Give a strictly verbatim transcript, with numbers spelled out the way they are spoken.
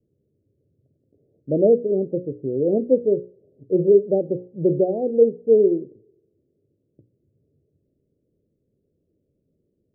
But notice the emphasis here. The emphasis is that the, the godly seed